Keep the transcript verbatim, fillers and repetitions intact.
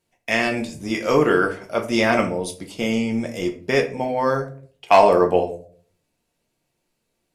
and the odor of the animals became a bit more tolerable.